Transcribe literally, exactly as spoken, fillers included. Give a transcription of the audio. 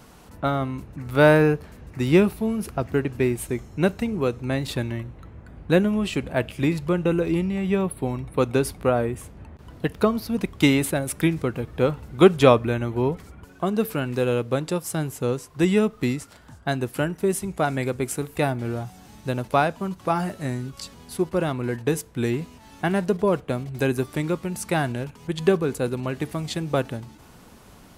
Um, well, the earphones are pretty basic, nothing worth mentioning. Lenovo should at least bundle in a earphone for this price. It comes with a case and a screen protector. Good job, Lenovo. On the front there are a bunch of sensors, the earpiece and the front-facing five megapixel camera, then a five point five inch Super AMOLED display, and at the bottom there is a fingerprint scanner which doubles as a multifunction button.